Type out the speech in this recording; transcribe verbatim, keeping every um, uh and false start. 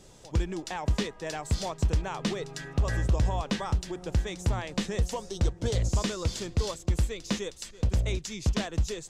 With a new outfit that outsmarts the not wit, puzzles the hard rock with the fake scientists from the abyss. My militant thoughts can sink ships. This A G strategist